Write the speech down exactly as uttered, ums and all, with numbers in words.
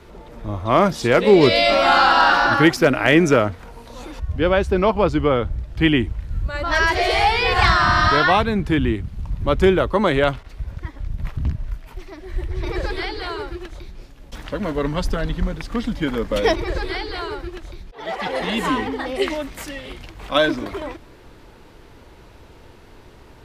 Aha, sehr gut. Du kriegst einen Einser. Wer weiß denn noch was über Tilly? Mathilda! Wer war denn Tilly? Mathilda, komm mal her. Sag mal, warum hast du eigentlich immer das Kuscheltier dabei? Richtig Baby. Also,